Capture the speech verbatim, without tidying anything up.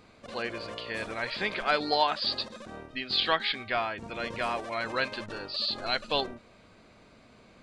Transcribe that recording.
played as a kid, and I think I lost the instruction guide that I got when I rented this, and I felt